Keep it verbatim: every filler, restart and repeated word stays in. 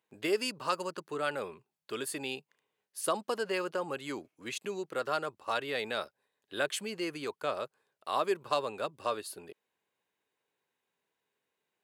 దేవి భాగవత పురాణం తులసిని, సంపద దేవత మరియు విష్ణువు ప్రధాన భార్య అయిన లక్ష్మీదేవి యొక్క ఆవిర్భావంగా భావిస్తుంది.